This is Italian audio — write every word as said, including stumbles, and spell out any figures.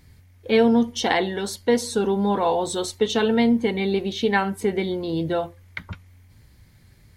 È un uccello spesso rumoroso, specialmente nelle vicinanze del nido.